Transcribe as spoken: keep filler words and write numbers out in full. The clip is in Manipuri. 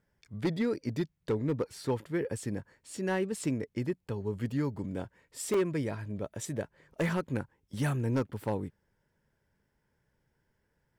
ꯚꯤꯗꯤꯑꯣ ꯢꯗꯤꯠ ꯇꯧꯅꯕ ꯁꯣꯐꯠꯋꯦꯌꯔ ꯑꯁꯤꯅ ꯁꯤꯟꯅꯥꯏꯕꯁꯤꯡꯅ ꯏꯗꯤꯠ ꯇꯧꯕ ꯚꯤꯗꯤꯑꯣꯒꯨꯝꯅ ꯁꯦꯝꯕ ꯌꯥꯍꯟꯕ ꯑꯁꯤꯗ ꯑꯩꯍꯥꯛꯅ ꯌꯥꯝꯅ ꯉꯛꯄ ꯐꯥꯎꯏ ꯫